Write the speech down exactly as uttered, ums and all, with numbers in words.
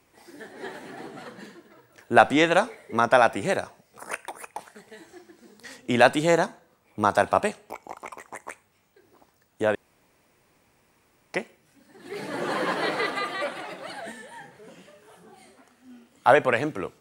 La piedra mata a la tijera. Y la tijera mata el papel. ¿Y a... ¿Qué? A ver, por ejemplo,